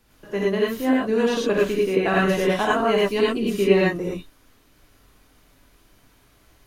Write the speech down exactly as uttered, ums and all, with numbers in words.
tendencia de una superficie a reflejar radiación incidente.